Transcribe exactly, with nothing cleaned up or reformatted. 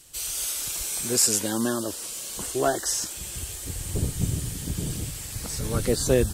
This is the amount of flex. So like I said,